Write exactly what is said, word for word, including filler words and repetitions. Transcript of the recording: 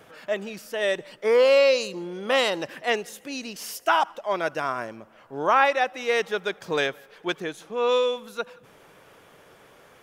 And he said, amen. And Speedy stopped on a dime right at the edge of the cliff with his hooves